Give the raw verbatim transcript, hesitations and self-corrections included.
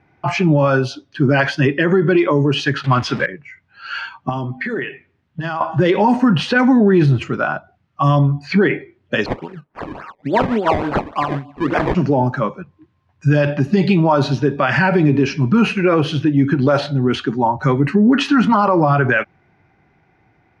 option was to vaccinate everybody over six months of age, um, period. Now, they offered several reasons for that. Um, three, basically. One was um, prevention of long COVID. That the thinking was is that by having additional booster doses that you could lessen the risk of long COVID, for which there's not a lot of evidence.